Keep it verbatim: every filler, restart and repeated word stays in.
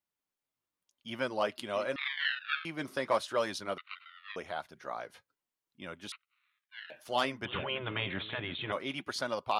Even like, you know, and I even think Australia's another they have to drive. You know, just flying between the major cities. You know, eighty percent of the